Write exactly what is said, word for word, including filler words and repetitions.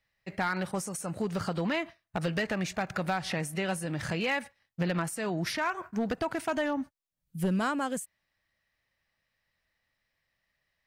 טען לחוסר סמכות וכדומה, אבל בית המשפט קבע שההסדר הזה מחייב, ולמעשה הוא אושר, והוא בתוקף עד היום. ומה אמר